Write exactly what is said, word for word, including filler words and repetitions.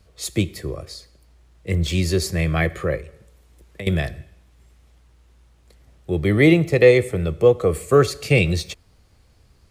Speak to us. In Jesus' name I pray. Amen. We'll be reading today from the book of First Kings,